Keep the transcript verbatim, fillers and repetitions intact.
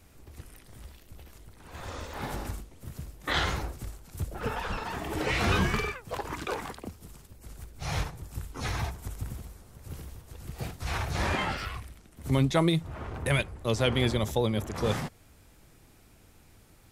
Come on, Jumpy. Damn it. I was hoping he was going to follow me off the cliff.